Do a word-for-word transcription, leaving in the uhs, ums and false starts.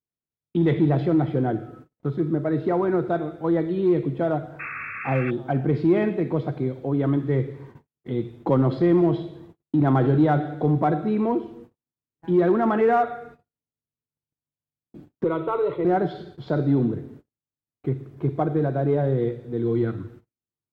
y legislación nacional. Entonces me parecía bueno estar hoy aquí y escuchar a, al, al presidente, cosas que obviamente eh, conocemos y la mayoría compartimos, y de alguna manera tratar de generar certidumbre, que, que es parte de la tarea de, del gobierno.